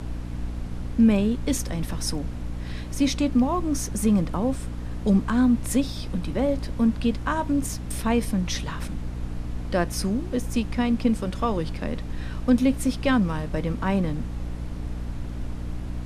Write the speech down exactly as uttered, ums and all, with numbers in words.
May ist einfach so. Sie steht morgens singend auf, umarmt sich und die Welt und geht abends pfeifend schlafen. Dazu ist sie kein Kind von Traurigkeit und legt sich gern mal bei dem einen